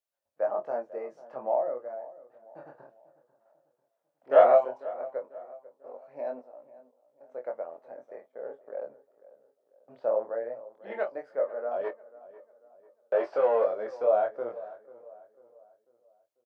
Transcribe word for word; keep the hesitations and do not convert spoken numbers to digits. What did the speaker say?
Valentine's Day's tomorrow, guys. Yeah, that's right. I've got little hands on. It's like a Valentine's Day shirt, red. I'm celebrating. You know, Nick's got red on. They still, are they still active?